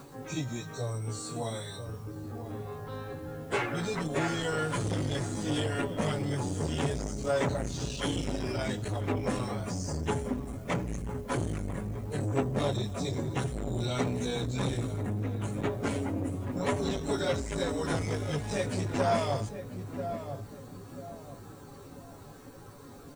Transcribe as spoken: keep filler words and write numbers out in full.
Piggy gone swine. You did wear me fear on my face like a shield, like a mask. Everybody think me cool and deadly. Nothing you could have said would have made me take it off.